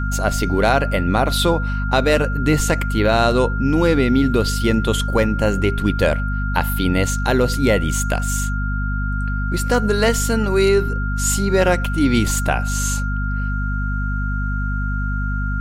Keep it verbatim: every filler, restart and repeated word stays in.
asegurar en marzo haber desactivado nueve mil doscientas cuentas de Twitter afines a los yihadistas. We start the lesson with ciberactivistas.